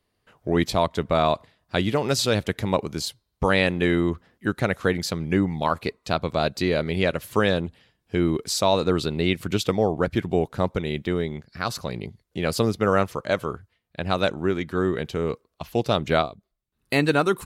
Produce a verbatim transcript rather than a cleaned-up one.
where we talked about how you don't necessarily have to come up with this brand new, you're kind of creating some new market type of idea. I mean, he had a friend who saw that there was a need for just a more reputable company doing house cleaning, you know, something that's been around forever, and how that really grew into a full-time job. And another